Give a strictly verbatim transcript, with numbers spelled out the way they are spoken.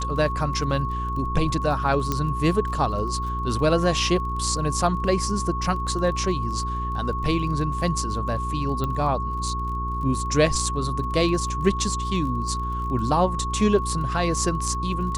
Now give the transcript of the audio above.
of their countrymen who painted their houses in vivid colours, as well as their ships, and in some places the trunks of their trees, and the palings and fences of their fields and gardens, whose dress was of the gayest, richest hues, who loved tulips and hyacinths even